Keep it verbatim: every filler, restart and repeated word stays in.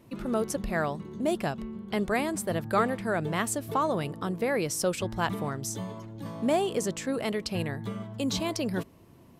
She promotes apparel, makeup, and brands that have garnered her a massive following on various social platforms. May is a true entertainer, enchanting her